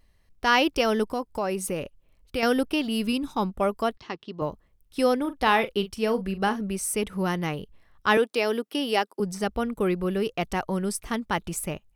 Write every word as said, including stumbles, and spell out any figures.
তাই তেওঁলোকক কয় যে তেওঁলোকে লিভ ইন সম্পৰ্কত থাকিব কিয়নো তাৰ এতিয়াও বিবাহ বিচ্ছেদ হোৱা নাই আৰু তেওঁলোকে ইয়াক উদযাপন কৰিবলৈ এটা অনুষ্ঠান পাতিছে।